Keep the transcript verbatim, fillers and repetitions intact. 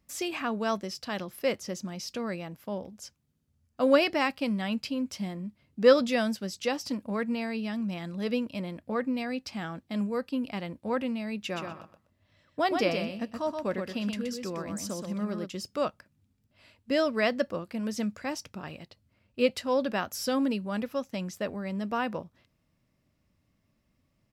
See how well this title fits as my story unfolds. Away back in nineteen ten, Bill Jones was just an ordinary young man living in an ordinary town and working at an ordinary job. job. One, One day, day, a colporteur came to his door and sold him a religious book. Bill read the book and was impressed by it. It told about so many wonderful things that were in the Bible.